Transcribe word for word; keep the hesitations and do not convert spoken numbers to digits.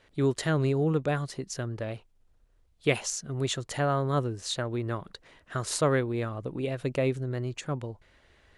You will tell me all about it some day. Yes, and we shall tell our mothers, shall we not, how sorry we are that we ever gave them any trouble.